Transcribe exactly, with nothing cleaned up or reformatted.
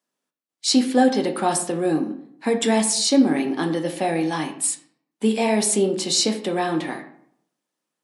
She floated across the room, her dress shimmering under the fairy lights. The air seemed to shift around her.